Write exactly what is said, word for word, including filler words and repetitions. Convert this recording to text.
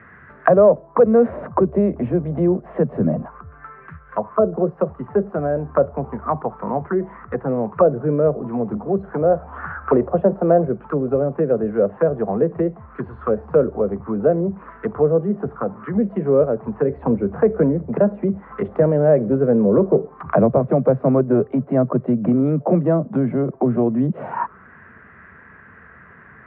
Alors, quoi de neuf côté jeux vidéo cette semaine? Alors, pas de grosses sorties cette semaine, pas de contenu important non plus, étonnamment pas de rumeurs ou du moins de grosses rumeurs. Pour les prochaines semaines, je vais plutôt vous orienter vers des jeux à faire durant l'été, que ce soit seul ou avec vos amis. Et pour aujourd'hui, ce sera du multijoueur avec une sélection de jeux très connus, gratuits, et je terminerai avec deux événements locaux. Alors parti, on passe en mode été un côté gaming. Combien de jeux aujourd'hui?